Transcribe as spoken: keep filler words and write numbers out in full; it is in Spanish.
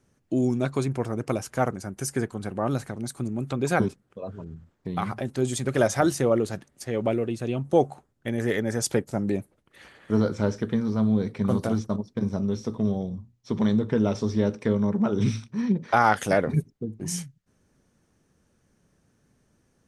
una cosa importante para las carnes, antes que se conservaban las carnes con un montón de sal. Justo la sal. Ajá, Sí. entonces yo siento que la sal se valoriza- se valorizaría un poco en ese, en ese aspecto también. Pero sa- ¿sabes qué pienso, Samu? De que nosotros Contame. estamos pensando esto como suponiendo que la sociedad quedó normal. Ah, claro. Pues,